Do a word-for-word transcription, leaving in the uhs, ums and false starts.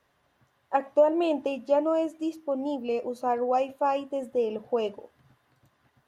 Actualmente ya no es disponible usar Wi-Fi desde el juego.